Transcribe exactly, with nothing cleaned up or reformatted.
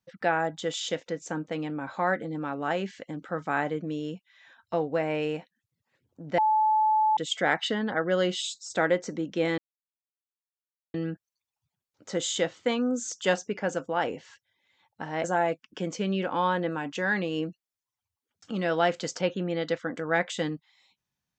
God just shifted something in my heart and in my life and provided me a way that distraction, I really sh- started to begin to shift things just because of life. Uh, as I continued on in my journey, you know, life just taking me in a different direction,